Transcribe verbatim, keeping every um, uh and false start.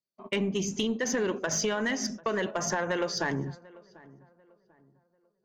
en distintas agrupaciones con el pasar de los años.